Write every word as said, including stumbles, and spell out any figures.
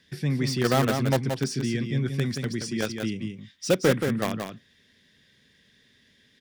everything we see around us in multiplicity in, in the things that we see as being, separated from God.